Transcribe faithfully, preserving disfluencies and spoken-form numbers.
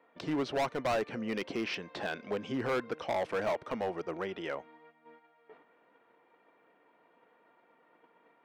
He was walking by a communication tent when he heard the call for help come over the radio.